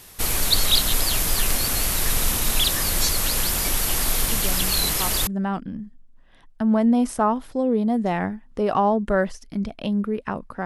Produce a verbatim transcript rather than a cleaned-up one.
Again to the top of the mountain, and when they saw Florina there, they all burst into angry outcries.